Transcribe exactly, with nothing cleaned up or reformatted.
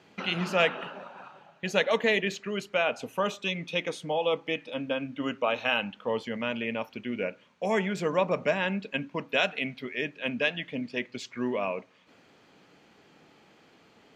he's like, he's like, okay, this screw is bad. So first thing, take a smaller bit and then do it by hand, because you're manly enough to do that. Or use a rubber band and put that into it, and then you can take the screw out.